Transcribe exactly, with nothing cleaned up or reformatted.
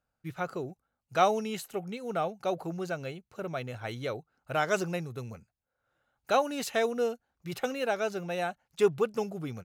बिफाखौ गावनि स्ट्र'कनि उनाव गावखौ मोजाङै फोरमायनो हायैयाव रागा जोंनाय नुदोंमोन। गावनि सायावनो बिथांनि रागा जोंनाया जोबोद नंगुबैमोन!